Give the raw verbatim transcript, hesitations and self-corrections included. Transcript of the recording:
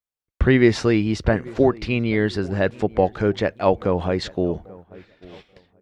Previously, he spent fourteen years as the head football coach at Elko High School.